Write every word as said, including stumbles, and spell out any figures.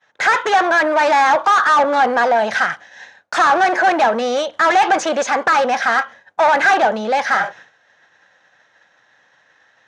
ถ้าเตรียมเงินไว้แล้วก็เอาเงินมาเลยค่ะขอเงินคืนเดี๋ยวนี้เอาเลขบัญชีดิฉันไปไหมคะโอนให้เดี๋ยวนี้เลยค่ะ